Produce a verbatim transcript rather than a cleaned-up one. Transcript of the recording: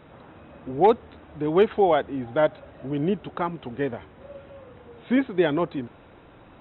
what the way forward is that we need to come together. Since they are not in